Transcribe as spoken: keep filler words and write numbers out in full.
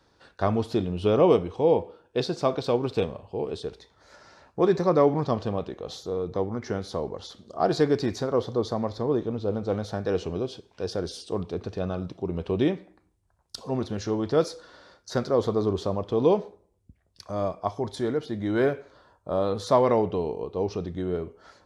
გამოცდილი მზვერობები, ხო? ესეც ცალკე საუბრის თემაა, ხო? ეს ერთი. მოდით ახლა დავუბრუნოთ ამ თემატიკას, დავუბრუნოთ ჩვენს საუბარს. არის ეგეთი ცენტრალურ სადავო სამართლებად იყენებს ძალიან ძალიან საინტერესო მეთოდი, ეს არის სწორედ ერთ-ერთი ანალიტიკური მეთოდი, რომელიც მეშვეობითაც ცენტრალურ სადაზვერვო სამმართველო ახორციელებს იგივე სავარაუდო და უშუალოდ იგივე